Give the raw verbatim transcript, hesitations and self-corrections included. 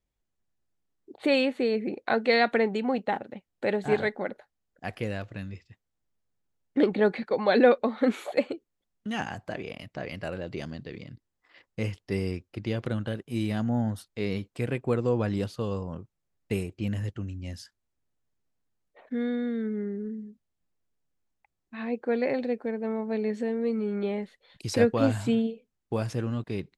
Sí, sí, sí, aunque aprendí muy tarde, pero sí Ah, recuerdo. ¿a qué edad aprendiste? Creo que como a los once. Ah, está bien, está bien, está relativamente bien. Este, que te iba a preguntar, y digamos, eh, ¿qué recuerdo valioso te tienes de tu niñez? Mm, Ay, ¿cuál es el recuerdo más valioso de mi niñez? Quizás Creo que puedas, sí. pueda ser uno que